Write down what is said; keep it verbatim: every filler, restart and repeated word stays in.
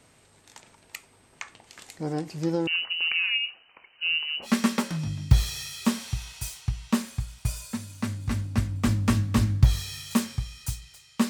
Go back to view the